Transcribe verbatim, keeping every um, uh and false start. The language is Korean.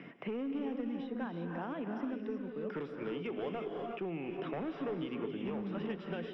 대응해야 되는 이슈가 아닌가 이런 생각도 해보고요. 그렇습니다. 이게 워낙 좀 당황스러운 일이거든요. 사실 지난